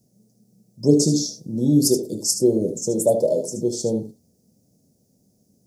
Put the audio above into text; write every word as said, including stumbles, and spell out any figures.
British music experience. So it's like an exhibition